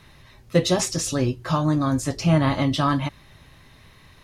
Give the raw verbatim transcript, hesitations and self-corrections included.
The Justice League, calling on Zatanna and John